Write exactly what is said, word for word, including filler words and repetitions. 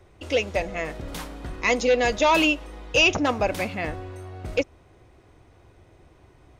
Clinton हैं। Angelina Jolie eight number पे हैं।